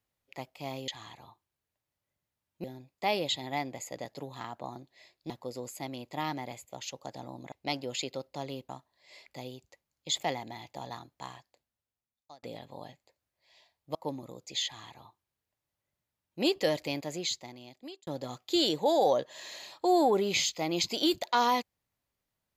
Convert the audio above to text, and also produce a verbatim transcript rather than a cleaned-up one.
sára. Jön teljesen rendbeszedett ruhában, nyálkozó szemét rámeresztve a sokadalomra, meggyorsította a lépa teit, és felemelte a lámpát. Adél volt. Komoróci Sára. Mi történt az Istenért? Micsoda? Ki? Hol? Úristen, és ti itt állt?